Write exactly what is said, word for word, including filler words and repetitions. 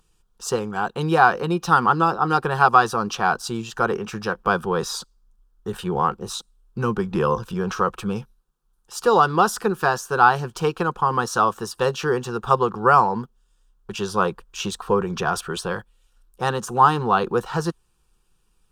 saying that. And yeah, anytime, I'm not I'm not going to have eyes on chat, so you just got to interject by voice if you want. It's no big deal if you interrupt me. Still, I must confess that I have taken upon myself this venture into the public realm, which is like, she's quoting Jaspers there, and its limelight with hesitation.